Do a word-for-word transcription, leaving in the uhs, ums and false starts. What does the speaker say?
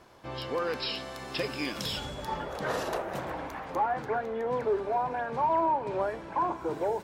It's where it's taking us. I bring you the one and only possible